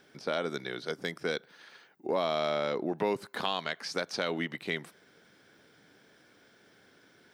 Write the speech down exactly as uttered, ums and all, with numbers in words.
side of the news. I think that uh, we're both comics. That's how we became